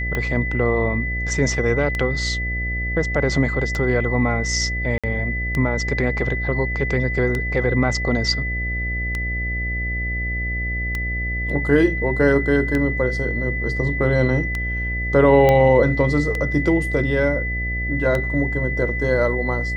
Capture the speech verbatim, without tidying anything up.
por ejemplo, ciencia de datos, pues para eso mejor estudio algo más, eh, más que tenga que ver, algo que tenga que ver, que ver más con eso. Ok, ok, ok, ok, me parece, me, está súper bien, ¿eh? Pero entonces, ¿a ti te gustaría ya como que meterte a algo más